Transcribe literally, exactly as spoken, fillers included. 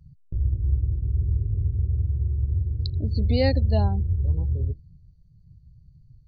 сбер да